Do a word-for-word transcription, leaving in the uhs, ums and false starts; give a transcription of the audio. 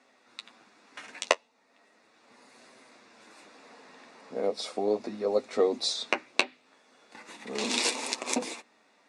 Now it's full of the electrodes.